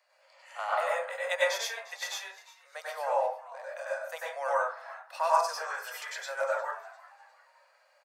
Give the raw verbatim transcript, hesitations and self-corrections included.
Um, and, and, and it should it should make you all uh, think more positively of the future, so that we're